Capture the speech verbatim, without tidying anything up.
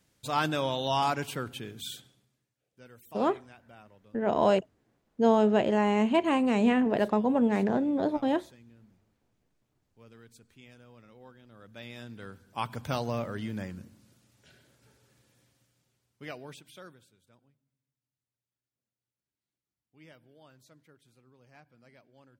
I know a lot of churches that are fighting that battle. Rồi, rồi vậy là hết hai ngày ha. Vậy là còn có một ngày nữa nữa thôi á. Whether it's a piano and an organ or a band or a cappella or you name it. We got worship services, don't we? We have one. Some churches that are really happening, they got one or